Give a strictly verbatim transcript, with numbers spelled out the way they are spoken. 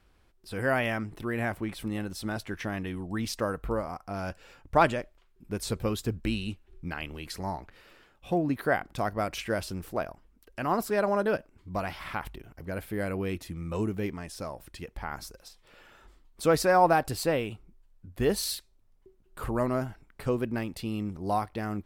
So here I am, three and a half weeks from the end of the semester, trying to restart a pro, uh, project that's supposed to be nine weeks long. Holy crap, talk about stress and flail. And honestly, I don't want to do it, but I have to. I've got to figure out a way to motivate myself to get past this. So I say all that to say, this Corona, COVID nineteen, lockdown,